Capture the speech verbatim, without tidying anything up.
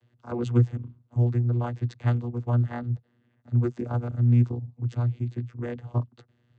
I was with him, holding the lighted candle with one hand, and with the other a needle which I heated red hot.